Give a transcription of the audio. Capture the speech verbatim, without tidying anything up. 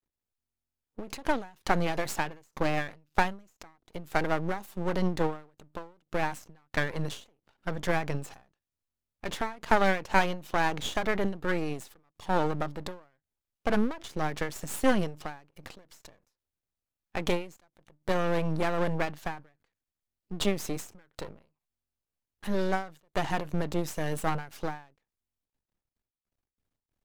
We took a left on the other side of the square and finally stopped in front of a rough wooden door with a bold brass knocker in the shape of a dragon's head. A tricolor Italian flag shuddered in the breeze from a pole above the door, but a much larger Sicilian flag eclipsed it. I gazed up at the billowing yellow and red fabric. Juicy smirked at me. I love that the head of Medusa is on our flag.